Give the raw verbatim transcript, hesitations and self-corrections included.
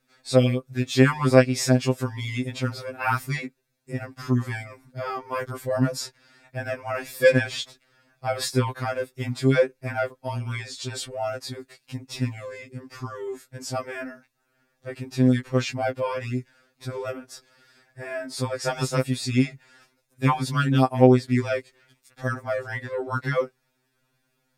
So the gym was like essential for me in terms of an athlete in improving uh, my performance. And then when I finished, I was still kind of into it, and I've always just wanted to continually improve in some manner. I continually push my body to the limits. And so like some of the stuff you see, those might not always be like part of my regular workout,